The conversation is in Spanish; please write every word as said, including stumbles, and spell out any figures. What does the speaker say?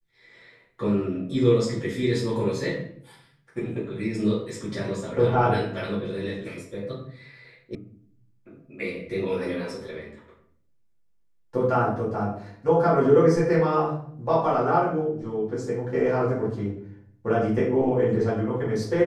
con ídolos que prefieres no conocer, prefieres no escucharlos hablar Total. para, para no perderle el respeto. Me tengo una ganas tremenda. Total, total. No, Carlos, yo creo que ese tema va para largo. Yo pues tengo que dejarte porque por allí tengo el desayuno que me espera.